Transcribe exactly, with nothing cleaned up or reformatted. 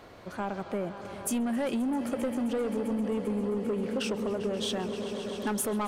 Харгате. Тимеге имот фатетен же булгунды буйлуга их шохала гыша. Нам салма